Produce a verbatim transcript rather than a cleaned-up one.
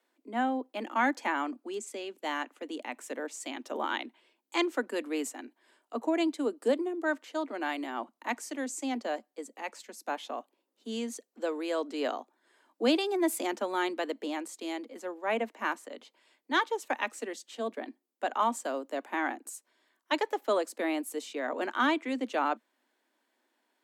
No, in our town, we save that for the Exeter Santa line, and for good reason. According to a good number of children I know, Exeter Santa is extra special. He's the real deal. Waiting in the Santa line by the bandstand is a rite of passage, not just for Exeter's children, but also their parents. I got the full experience this year when I drew the job